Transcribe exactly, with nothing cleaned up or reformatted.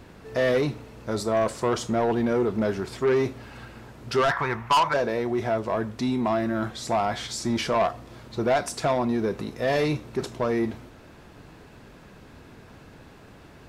A as our first melody note of measure three. Directly above that A we have our D minor slash C sharp. So that's telling you that the A gets played